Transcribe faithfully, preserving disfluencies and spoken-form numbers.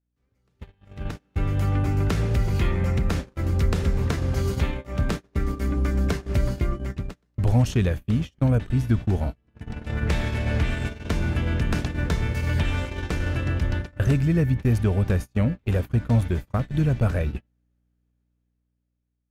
Branchez la fiche dans la prise de courant. Réglez la vitesse de rotation et la fréquence de frappe de l'appareil.